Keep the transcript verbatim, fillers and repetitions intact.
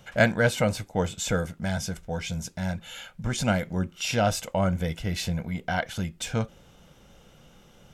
And restaurants, of course, serve massive portions. And Bruce and I were just on vacation. We actually took